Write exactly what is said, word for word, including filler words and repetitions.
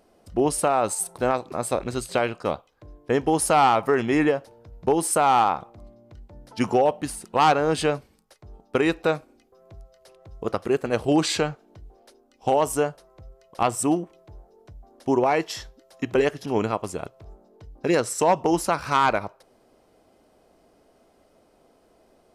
bolsas que tem nessa, nessa charge aqui, ó. Tem bolsa vermelha, bolsa de golpes, laranja, preta, outra preta, né? Roxa, rosa, azul, por white e black de novo, né, rapaziada? Ali é só bolsa rara, rapaz.